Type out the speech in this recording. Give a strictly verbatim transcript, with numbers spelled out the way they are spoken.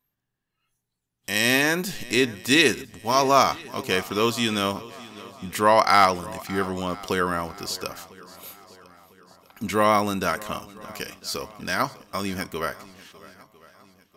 And it did. Voila. Okay, for those of you who know, Draw Island, if you ever want to play around with this stuff. draw island dot com. Okay, so now I don't even have to go back.